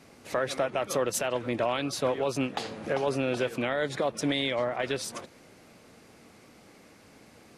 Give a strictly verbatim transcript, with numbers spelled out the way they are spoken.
First, that, that sort of settled me down, so it wasn't, it wasn't as if nerves got to me, or I just...